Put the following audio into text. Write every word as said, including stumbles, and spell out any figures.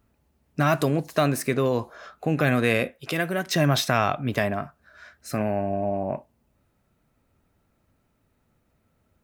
なと思ってたんですけど、今回ので行けなくなっちゃいました、みたいな。その、